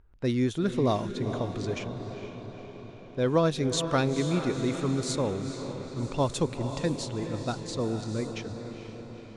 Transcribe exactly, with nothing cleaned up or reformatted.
They used little art in composition. Their writing sprang immediately from the soul and partook intensely of that soul's nature.